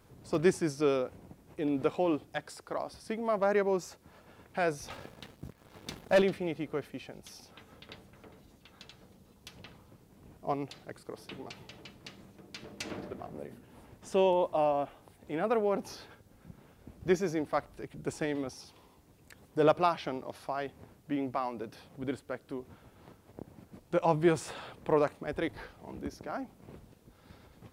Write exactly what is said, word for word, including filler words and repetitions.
So this is uh, in the whole x cross sigma variables has L infinity coefficients on x cross sigma to the boundary. So uh, in other words, this is in fact the same as the Laplacian of phi being bounded with respect to the obvious product metric on this guy.